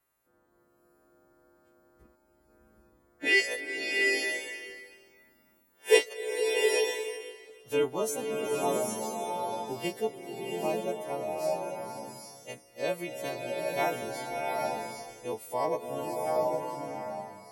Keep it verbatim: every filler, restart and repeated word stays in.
There was a hippopotamus who hiccuped by the camas, and every time he paddles, he'll fall upon his power.